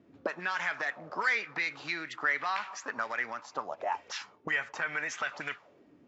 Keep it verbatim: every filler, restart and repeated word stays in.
but not have that great, big, huge gray box that nobody wants to look at. We have ten minutes left in the